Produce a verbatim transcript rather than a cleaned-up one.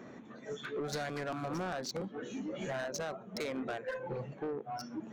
uzanyura mu mazi ntazagutembana. Nuko